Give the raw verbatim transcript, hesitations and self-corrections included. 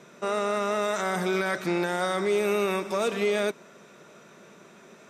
أهلكنا من قرية